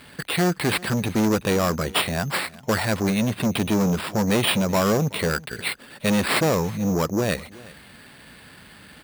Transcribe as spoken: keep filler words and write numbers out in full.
Do characters come to be what they are by chance, or have we anything to do in the formation of our own characters, and if so, in what way?